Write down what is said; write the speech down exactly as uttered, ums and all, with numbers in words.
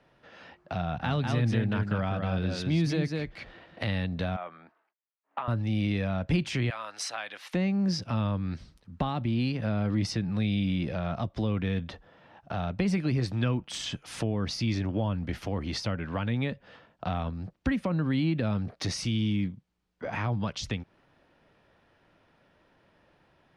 uh, Alexander, Alexander Nakarada's music, music. and um, on the uh, Patreon side of things, um, Bobby uh, recently uh, uploaded uh, basically his notes for season one before he started running it. Um, pretty fun to read, um, to see how much things